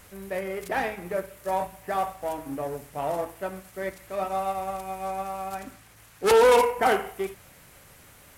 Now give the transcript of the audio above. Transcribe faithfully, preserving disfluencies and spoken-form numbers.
They danged a straw shop on the Folsom Creek line. Oh, Kirsty